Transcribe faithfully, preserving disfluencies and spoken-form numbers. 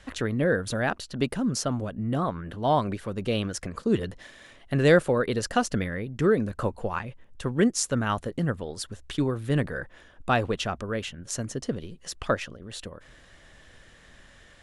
Olfactory nerves are apt to become somewhat numbed long before the game is concluded, and therefore it is customary, during the kokwai, to rinse the mouth at intervals with pure vinegar, by which operation sensitivity is partially restored.